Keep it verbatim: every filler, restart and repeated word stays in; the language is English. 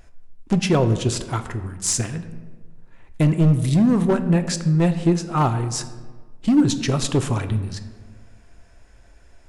The geologist afterwards said, and in view of what next met his eyes, he was justified in his